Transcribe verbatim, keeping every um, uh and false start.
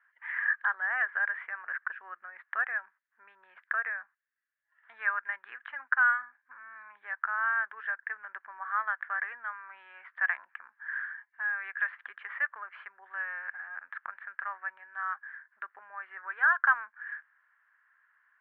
Але зараз я вам розкажу одну історію, міні-історію. Є одна дівчинка, яка дуже активно допомагала тваринам і стареньким. Якраз в ті часи, коли всі були сконцентровані на допомозі воякам,